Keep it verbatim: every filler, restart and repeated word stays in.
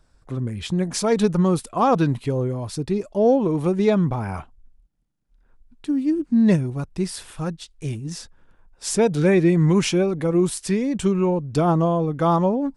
Proclamation excited the most ardent curiosity all over the Empire. "Do you know what this fudge is?" said Lady Mushel Garusti to Lord Darnall Garnall.